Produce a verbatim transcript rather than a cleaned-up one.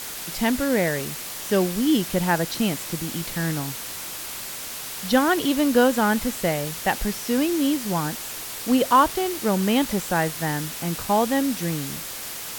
temporary, so we could have a chance to be eternal. John even goes on to say that pursuing these wants, we often romanticize them and call them dreams.